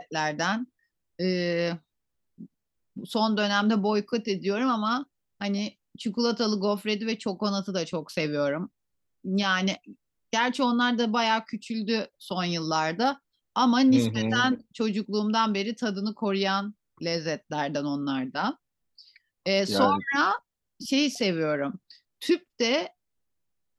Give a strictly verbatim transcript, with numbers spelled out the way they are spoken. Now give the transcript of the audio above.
atletlerden. Ee, son dönemde boykot ediyorum ama hani çikolatalı gofreti ve çokonatı da çok seviyorum. Yani gerçi onlar da bayağı küçüldü son yıllarda ama nispeten hı hı. çocukluğumdan beri tadını koruyan lezzetlerden onlar da. Ee, yani... Sonra şeyi seviyorum. Tüpte